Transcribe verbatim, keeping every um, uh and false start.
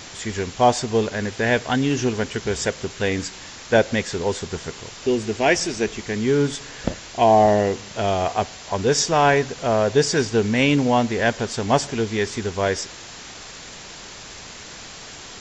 procedure impossible, and if they have unusual ventricular septal planes, that makes it also difficult. Those devices that you can use are uh, up on this slide. Uh, this is the main one, the Amplatzer muscular V I C device.